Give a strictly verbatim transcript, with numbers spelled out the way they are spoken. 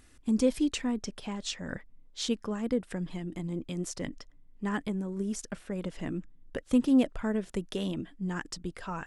And if he tried to catch her, she glided from him in an instant, not in the least afraid of him, but thinking it part of the game not to be caught.